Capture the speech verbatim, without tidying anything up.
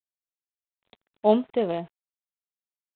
ом тв